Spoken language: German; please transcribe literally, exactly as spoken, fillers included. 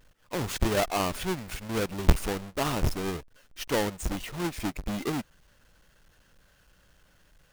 Auf der A fünf nördlich von Basel stauen sich häufig die